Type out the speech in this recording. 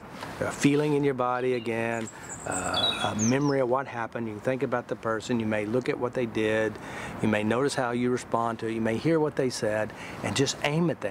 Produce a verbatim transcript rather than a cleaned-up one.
a feeling in your body again, uh, a memory of what happened. You can think about the person. You may look at what they did. You may notice how you respond to it. You may hear what they said, and just aim at that.